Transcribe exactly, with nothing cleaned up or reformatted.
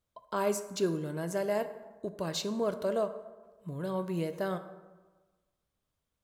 आयज जेवलों ना जाल्यार उपाशीं मरतलों म्हूण हांव भियेतां.